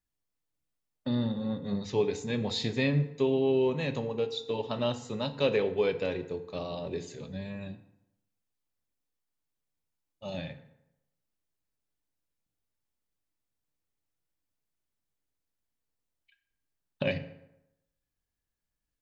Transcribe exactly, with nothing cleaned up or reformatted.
うんうんうん、そうですね。もう自然とね、友達と話す中で覚えたりとかですよね。はい。はい。